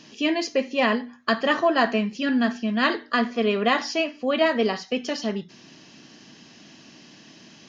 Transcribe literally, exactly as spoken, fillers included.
edición especial atrajo la atención nacional al celebrarse fuera de las fechas habituales.